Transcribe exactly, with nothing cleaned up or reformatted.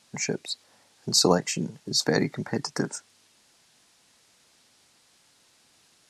championships and selection is very competitive.